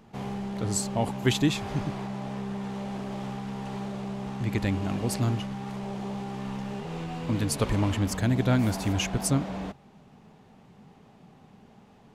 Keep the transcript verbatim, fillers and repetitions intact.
Das ist auch wichtig. Wir gedenken an Russland. Um den Stop hier mache ich mir jetzt keine Gedanken. Das Team ist spitze.